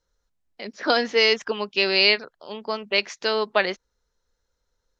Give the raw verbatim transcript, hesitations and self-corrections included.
Entonces, como que ver un contexto parecido